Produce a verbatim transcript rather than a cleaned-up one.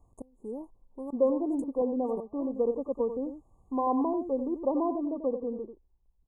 దొంగలించుకెళ్లిన వస్తువులు దొరకకపోతే మా అమ్మాయి పెళ్లి ప్రమాదంలో పడుతుంది.